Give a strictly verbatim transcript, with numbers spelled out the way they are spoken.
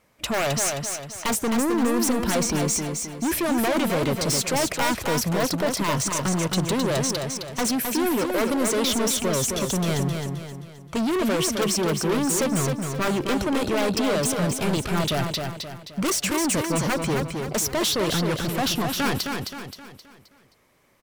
Taurus, as the moon moves in Pisces, you feel motivated to strike off those multiple tasks on your to-do list as you feel your organizational skills kicking in. The universe gives you a green signal while you implement your ideas on any project. This transit will help you, especially on your professional front.